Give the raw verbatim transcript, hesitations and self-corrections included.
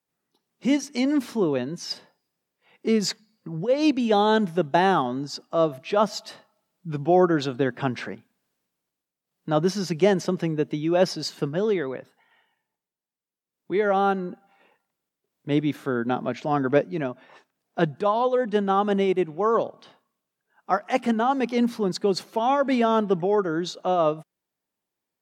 His influence is way beyond the bounds of just the borders of their country. Now, this is, again, something that the U S is familiar with. We are on, maybe for not much longer, but, you know, a dollar-denominated world. Our economic influence goes far beyond the borders of